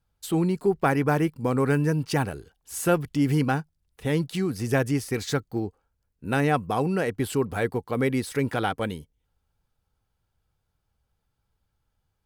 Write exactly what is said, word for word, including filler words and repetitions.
सोनीको पारिवारिक मनोरञ्जन च्यानल सब टिभीमा थ्यान्क यू जिजाजी शीर्षकको नयाँ बाउन्न एपिसोड भएको कमेडी शृङ्खला पनि